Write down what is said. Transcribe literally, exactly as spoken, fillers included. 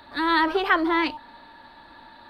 อ่าพี่ทำให้